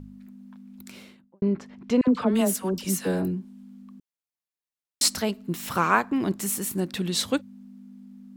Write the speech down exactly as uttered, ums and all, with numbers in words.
Und dann kommen ja so diese anstrengenden Fragen und das ist natürlich rück